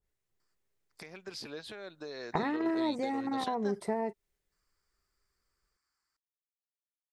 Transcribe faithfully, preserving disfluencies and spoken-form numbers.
¿Qué es el del silencio del de, de, lo- Ah, el de los ya, inocentes? muchacho.